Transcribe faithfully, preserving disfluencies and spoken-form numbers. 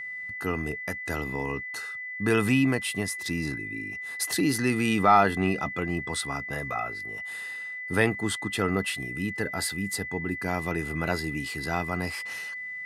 Řekl mi Ethelwold. Byl výjimečně střízlivý. Střízlivý, vážný a plný posvátné bázně. Venku skučel noční vítr a svíce poblikávaly v mrazivých závanech,